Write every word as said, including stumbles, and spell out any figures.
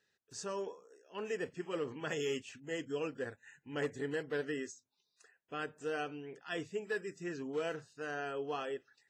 So only the people of my age, maybe older, might remember this. But um, I think that it is worth uh, while